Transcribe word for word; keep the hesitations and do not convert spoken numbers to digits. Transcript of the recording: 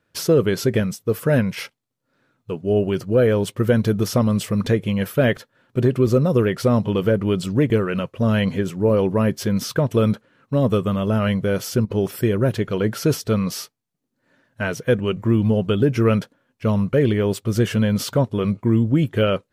service against the French. The war with Wales prevented the summons from taking effect, but it was another example of Edward's rigour in applying his royal rights in Scotland, rather than allowing their simple theoretical existence. As Edward grew more belligerent, John Balliol's position in Scotland grew weaker,